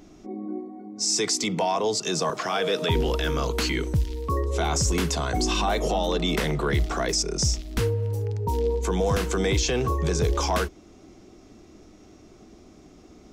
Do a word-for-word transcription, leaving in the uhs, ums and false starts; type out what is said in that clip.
sixty bottles is our private label M L Q. Fast lead times, high quality, and great prices. For more information, visit cart.